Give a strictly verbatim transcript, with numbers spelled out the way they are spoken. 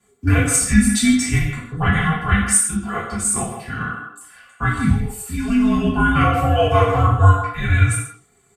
Next is to take regular breaks and practice self-care. Are you feeling a little burned out from all that hard work? It is